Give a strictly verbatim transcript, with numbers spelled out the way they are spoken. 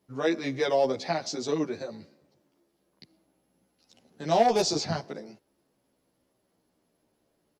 and rightly get all the taxes owed to him. And all this is happening.